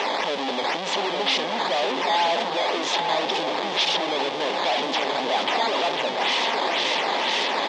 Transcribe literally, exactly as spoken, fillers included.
So the mission, though, uh, what is made in each smaller of milk, that means will come down. Scarlet Rutherford.